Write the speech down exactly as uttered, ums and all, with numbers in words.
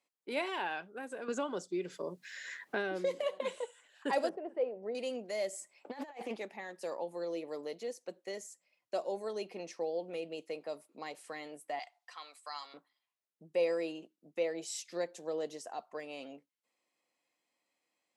Yeah, that's, it was almost beautiful. Um, I was going to say, reading this, not that I think your parents are overly religious, but this, the overly controlled made me think of my friends that come from very, very strict religious upbringing